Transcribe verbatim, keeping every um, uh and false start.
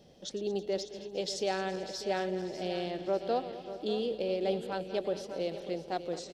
los límites eh, se han, se han eh, roto y eh, la infancia pues, eh, enfrenta pues,